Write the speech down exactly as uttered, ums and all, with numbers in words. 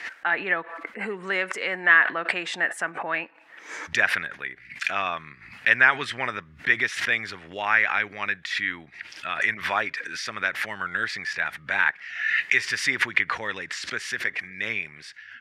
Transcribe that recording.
uh, you know, who lived in that location at some point? Definitely. Um, and that was one of the biggest things of why I wanted to uh, invite some of that former nursing staff back, is to see if we could correlate specific names